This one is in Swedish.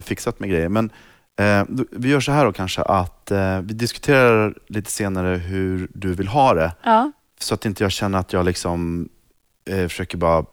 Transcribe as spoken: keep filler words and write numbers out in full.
fixat med grejer. Men eh, vi gör så här då kanske att eh, vi diskuterar lite senare hur du vill ha det. Ja. Så att inte jag känner att jag liksom eh, försöker bara